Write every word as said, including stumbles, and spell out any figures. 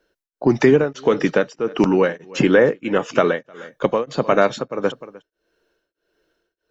Conté grans quantitats de toluè, xilè i naftalè, que poden separar-se per descomptat.